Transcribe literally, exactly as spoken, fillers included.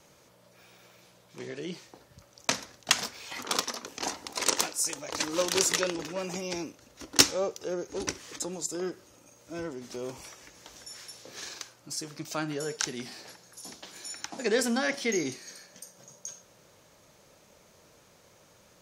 Weirdy. Let's see if I can load this gun with one hand. Oh, there we, oh, it's almost there. There we go. Let's see if we can find the other kitty. Look, there's another kitty.